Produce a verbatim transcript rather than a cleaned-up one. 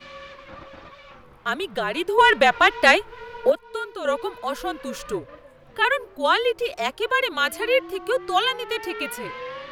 আমি গাড়ি ধোয়ার ব্যাপারটায় অত্যন্ত রকম অসন্তুষ্ট কারণ কোয়ালিটি একেবারে মাঝারির থেকেও তলানিতে ঠেকেছে।